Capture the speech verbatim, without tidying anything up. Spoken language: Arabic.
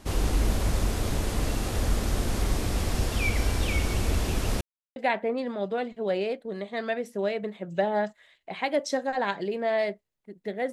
نرجع تاني لموضوع الهوايات، وان احنا نمارس هواية بنحبها، حاجة تشغل عقلنا، ت- تغذي